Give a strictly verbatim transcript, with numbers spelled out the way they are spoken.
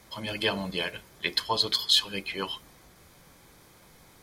Première Guerre mondiale, les trois autres survécurent.